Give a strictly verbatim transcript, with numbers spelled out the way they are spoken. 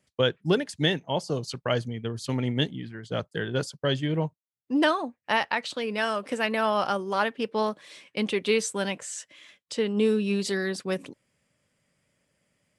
But Linux Mint also surprised me. There were so many Mint users out there. Did that surprise you at all? No, uh, actually, no, because I know a lot of people introduce Linux to new users with